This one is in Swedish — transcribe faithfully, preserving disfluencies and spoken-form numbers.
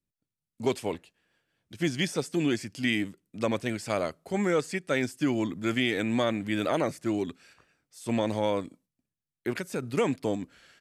gott folk. Det finns vissa stunder i sitt liv där man tänker så här: kommer jag sitta i en stol bredvid en man vid en annan stol som man har, jag kan inte säga drömt om,